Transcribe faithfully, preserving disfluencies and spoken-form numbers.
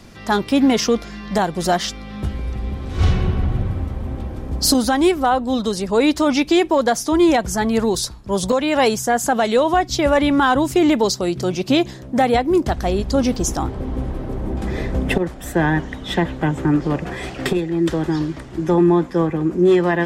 танқид мешуд даргузашт. сӯзанӣ ва гулдӯзиҳои тоҷикӣ бо дастуни як зани рус. рӯзгори раиса савалиёва чевари маъруфи либосҳои тоҷикӣ дар як минтақаи Тоҷикистон. чор писар, шаш фарзанд дорам, келин дорам, домод дорам, невара